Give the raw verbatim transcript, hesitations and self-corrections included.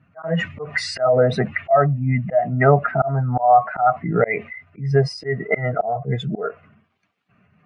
Scottish booksellers argued that no common law copyright existed in an author's work.